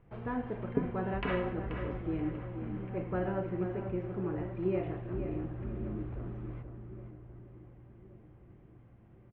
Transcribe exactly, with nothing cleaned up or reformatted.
Bastante, porque el cuadrado es lo que sostiene. El cuadrado se dice que es como la tierra también.